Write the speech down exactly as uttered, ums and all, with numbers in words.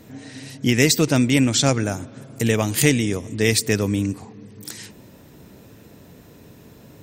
Y de esto también nos habla el Evangelio de este domingo.